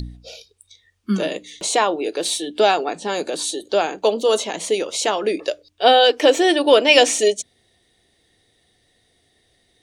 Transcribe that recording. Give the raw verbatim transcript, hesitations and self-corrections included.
对，下午有个时段，晚上有个时段，工作起来是有效率的。呃，可是如果那个时